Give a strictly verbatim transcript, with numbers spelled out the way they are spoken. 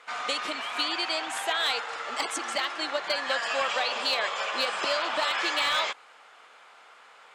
They can feed it inside, and that's exactly what they look for right here. We have Bill backing out.